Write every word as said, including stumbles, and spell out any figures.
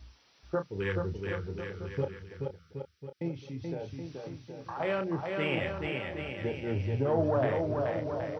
She said, I understand that there's no way